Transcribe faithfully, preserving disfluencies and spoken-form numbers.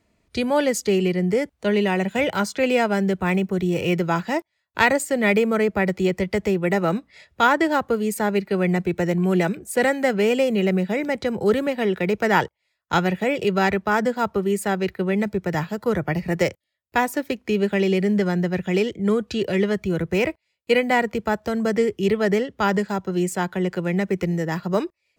டிமோர்-லெஸ்டேயிலிருந்து தொழிலாளர்கள் ஆஸ்திரேலியா வந்து பணிபுரிய ஏதுவாக அரசு நடைமுறைப்படுத்திய திட்டத்தை விடவும் பாதுகாப்பு விசாவிற்கு விண்ணப்பிப்பதன் மூலம் சிறந்த வேலை நிலைமைகள் மற்றும் உரிமைகள் கிடைப்பதால் அவர்கள் இவ்வாறு பாதுகாப்பு விசாவிற்கு விண்ணப்பிப்பதாக கூறப்படுகிறது. பசிபிக் தீவுகளில் இருந்து வந்தவர்களில் நூற்றி எழுபத்தி ஒரு பேர் இரண்டாயிரத்தி பத்தொன்பது இருபதில் பாதுகாப்பு விசாக்களுக்கு விண்ணப்பித்திருந்ததாகவும்